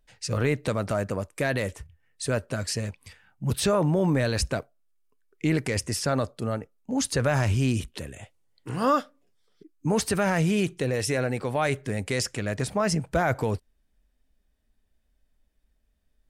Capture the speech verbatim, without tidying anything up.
Se on riittävän taitavat kädet syöttääkseen, mutta se on mun mielestä ilkeästi sanottuna, niin musta se vähän hiihtelee. Huh? Musta se vähän hiihtelee siellä niinku vaihtojen keskellä, että jos mä olisin pääkout